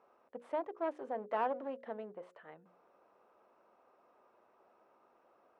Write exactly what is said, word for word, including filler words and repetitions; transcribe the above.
But Santa Claus is undoubtedly coming this time.